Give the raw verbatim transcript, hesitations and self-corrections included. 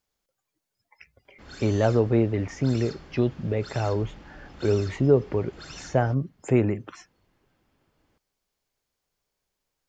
El lado B del single "Just Because", producido por Sam Phillips.